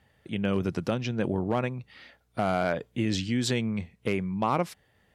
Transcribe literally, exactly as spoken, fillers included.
You know that the dungeon that we're running uh, is using a modifier